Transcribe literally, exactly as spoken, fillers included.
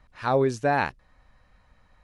How is that?